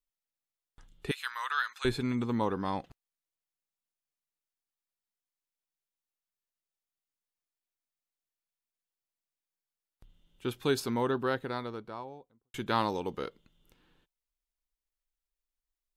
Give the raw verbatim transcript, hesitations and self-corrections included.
Take your motor and place it into the motor mount. Just place the motor bracket onto the dowel and push it down a little bit.